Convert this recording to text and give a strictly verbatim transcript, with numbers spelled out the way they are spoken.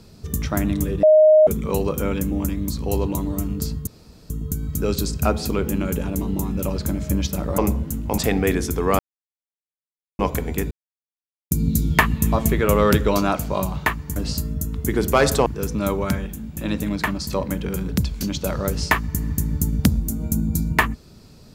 Training leading, all the early mornings, all the long runs. There was just absolutely no doubt in my mind that I was going to finish that race. On, on ten metres of the run, I'm not going to get. I figured I'd already gone that far. Because based on... There's no way anything was going to stop me to, to finish that race.